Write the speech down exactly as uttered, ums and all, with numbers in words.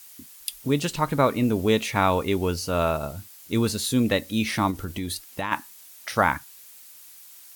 we just talked about in The Witch how it was uh, it was assumed that Esham produced that track.